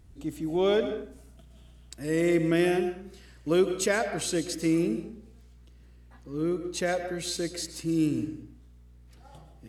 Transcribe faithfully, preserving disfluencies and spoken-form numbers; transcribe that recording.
If you would. Amen. Luke chapter sixteen. Luke chapter sixteen.